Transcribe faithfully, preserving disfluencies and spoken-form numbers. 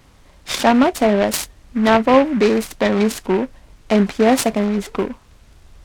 Shamma Terrace, Naval Base Primary School and Peirce Secondary School.